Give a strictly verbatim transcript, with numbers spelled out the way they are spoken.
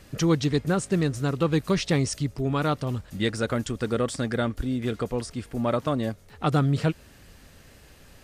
Kończyło dziewiętnasty Międzynarodowy Kościański Półmaraton. Bieg zakończył tegoroczny Grand Prix Wielkopolski w półmaratonie. Adam Michal